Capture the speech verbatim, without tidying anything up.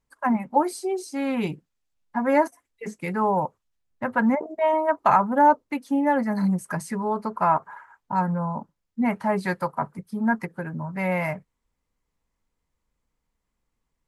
確かに美味しいし、食べやすいですけど、やっぱ年々やっぱ油って気になるじゃないですか。脂肪とか、あの、ね、体重とかって気になってくるので、